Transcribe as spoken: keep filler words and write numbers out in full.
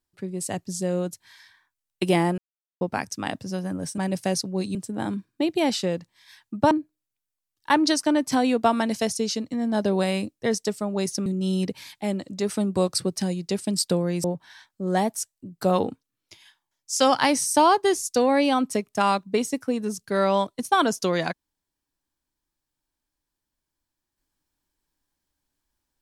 previous episodes. Again, go back to my episodes and listen. Manifest what you to them. Maybe I should. But I'm just going to tell you about manifestation in another way. There's different ways to need, and different books will tell you different stories. So let's go. So I saw this story on TikTok. Basically, this girl, it's not a story.